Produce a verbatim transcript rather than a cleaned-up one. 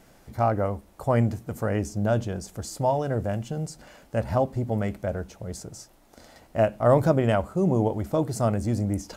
Chicago coined the phrase nudges for small interventions that help people make better choices. At our own company now, Humu, what we focus on is using these